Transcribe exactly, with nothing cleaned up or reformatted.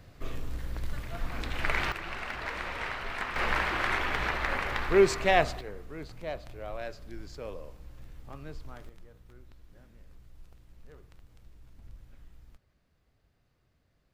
Bruce Castor. Bruce Castor, I'll ask to do the solo. On this mic, I guess, Bruce. Down here. Here we go.